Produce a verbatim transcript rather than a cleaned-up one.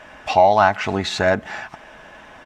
Paul actually said,